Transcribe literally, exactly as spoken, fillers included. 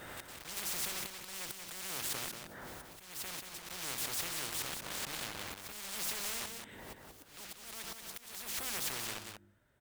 Şöyle söyleyeyim.